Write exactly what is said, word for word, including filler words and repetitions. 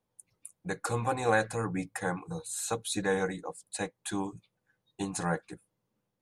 The company later became a subsidiary of Take-Two Interactive.